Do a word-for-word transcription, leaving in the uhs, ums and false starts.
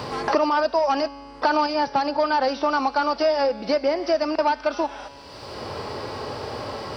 કરવામાં આવે તો અનેક મકાનો અહીંયા સ્થાનિકોના રહીશોના મકાનો છે. જે બેન છે તેમને વાત કરશું.